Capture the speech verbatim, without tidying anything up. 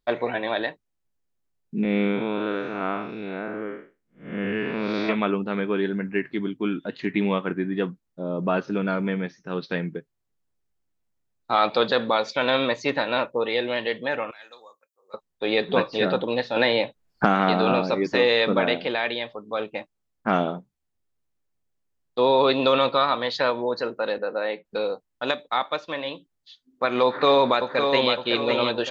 कल पुराने वाले। नहीं वो- हाँ यार, ये मालूम था मेरे को रियल मैड्रिड की बिल्कुल अच्छी टीम हुआ करती थी जब अ, बार्सिलोना में मेसी था उस टाइम पे। हाँ, तो जब बार्सिलोना में मेसी था ना, तो रियल मैड्रिड में रोनाल्डो हुआ करता था। तो ये तो ये अच्छा। तो तुमने सुना ही है। हाँ हाँ ये दोनों हाँ, ये सबसे तो सुना बड़े है। खिलाड़ी हैं फुटबॉल के। हाँ तो इन दोनों का हमेशा वो चलता रहता था, एक मतलब आपस में नहीं, पर लोग तो बात करते तो ही हैं बात कि इन करते ही दोनों में हैं।